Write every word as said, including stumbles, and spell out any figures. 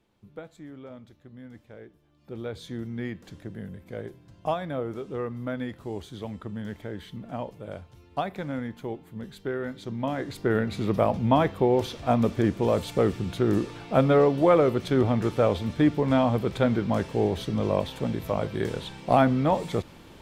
The better you learn to communicate, the less you need to communicate. I know that there are many courses on communication out there. I can only talk from experience, and my experience is about my course and the people I've spoken to. And there are well over two hundred thousand people now have attended my course in the last twenty-five years. I'm not just